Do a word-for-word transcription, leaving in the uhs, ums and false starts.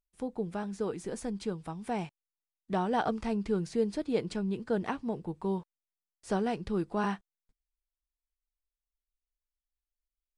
vô cùng vang dội giữa sân trường vắng vẻ. Đó là âm thanh thường xuyên xuất hiện trong những cơn ác mộng của cô. Gió lạnh thổi qua,